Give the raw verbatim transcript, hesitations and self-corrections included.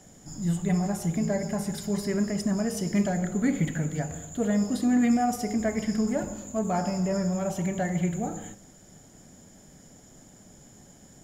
जिसको कि हमारा सेकंड टारगेट था सिक्स फोर सेवन का, इसने हमारे सेकंड टारगेट को भी हिट कर दिया। तो रैमको सीमेंट भी हमारा सेकंड टारगेट हिट हो गया और बाटा इंडिया में हमारा सेकंड टारगेट हिट हुआ।